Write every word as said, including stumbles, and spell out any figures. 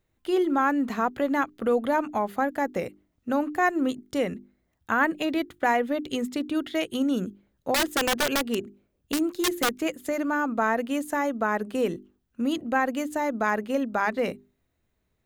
ᱥᱠᱤᱞ ᱢᱟᱱ ᱫᱷᱟᱯ ᱨᱮᱱᱟᱜ ᱯᱨᱳᱜᱨᱟᱢ ᱚᱯᱷᱟᱨ ᱠᱟᱛᱮ ᱱᱚᱝᱠᱟᱱ ᱢᱤᱫᱴᱟᱝ ᱟᱱᱮᱰᱮᱰᱼᱯᱨᱟᱭᱵᱷᱮᱴ ᱤᱱᱥᱴᱤᱴᱤᱭᱩᱴ ᱨᱮ ᱤᱧᱤᱧ ᱚᱞ ᱥᱮᱞᱮᱫᱚᱜ ᱞᱟᱹᱜᱤᱫ, ᱤᱧ ᱠᱤ ᱥᱮᱪᱮᱫ ᱥᱮᱨᱢᱟ ᱵᱟᱨᱜᱮᱥᱟᱭ ᱵᱟᱨᱜᱮᱞ ᱢᱤᱛ ᱵᱟᱨᱜᱮᱥᱟᱭ ᱵᱟᱨᱜᱮᱞ ᱵᱟᱨ ᱨᱮ